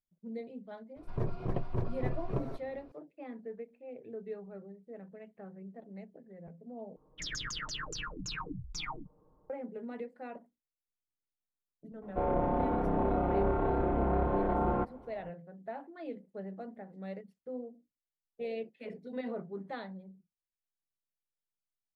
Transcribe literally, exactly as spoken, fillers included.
de mi infancia. Y era como muy chévere porque antes de que los videojuegos estuvieran conectados a internet, pues era como, por ejemplo, el Mario Kart, no me acuerdo cómo se llama, es como tienes que superar al fantasma y después el fantasma eres tú, eh, que es tu mejor puntaje.